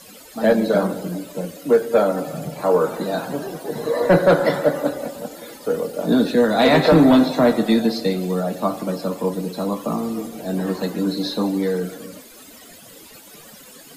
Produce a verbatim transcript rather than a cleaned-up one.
And um, with uh, Howard. Yeah. Sorry about that. No, sure. I actually once tried to do this thing where I talked to myself over the telephone, and it was like, it was just so weird.